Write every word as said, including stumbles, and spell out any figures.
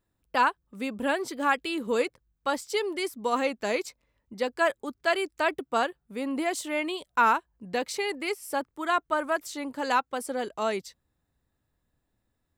टा विभ्रंश घाटी होइत पश्चिम दिस बहैत अछि जकर उत्तरी तट पर विन्ध्य श्रेणी आ दक्षिण दिस सतपुरा पर्वत शृंखला पसरल अछि।